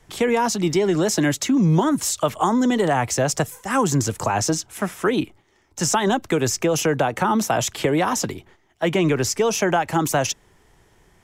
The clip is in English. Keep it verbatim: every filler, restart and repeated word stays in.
Curiosity Daily listeners two months of unlimited access to thousands of classes for free. To sign up, go to Skillshare.com slash curiosity. Again, go to Skillshare.com slash